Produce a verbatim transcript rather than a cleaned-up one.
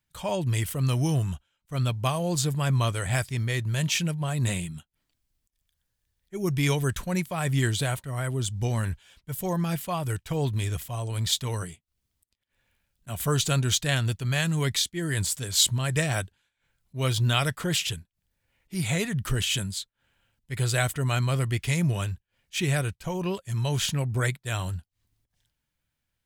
called me from the womb. From the bowels of my mother hath he made mention of my name. It would be over twenty-five years after I was born before my father told me the following story. Now first understand that the man who experienced this, my dad, was not a Christian. He hated Christians because after my mother became one, she had a total emotional breakdown.